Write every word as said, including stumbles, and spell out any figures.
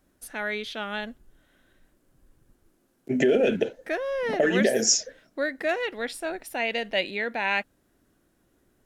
How are you, Sean? Good. Good. How are you we're, guys? We're good. We're so excited that you're back.